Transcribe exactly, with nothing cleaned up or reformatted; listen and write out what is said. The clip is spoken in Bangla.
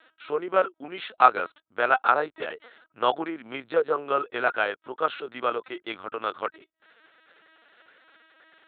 শনিবার উনিশ আগস্ট বেলা আড়াইটায় নগরীর মির্জা জঙ্গল এলাকায় প্রকাশ্য দিবালোকে এ ঘটনা ঘটে।